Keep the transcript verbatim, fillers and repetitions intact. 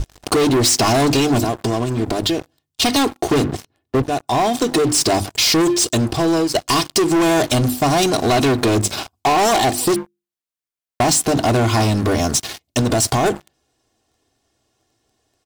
upgrade your style game without blowing your budget? Check out Quinth. They've got all the good stuff, shirts and polos, activewear, and fine leather goods, all at fifty percent less than other high-end brands. And the best part?